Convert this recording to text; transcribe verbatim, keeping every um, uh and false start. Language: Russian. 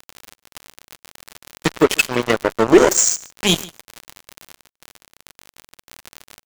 Ты хочешь меня как в лес? Спи!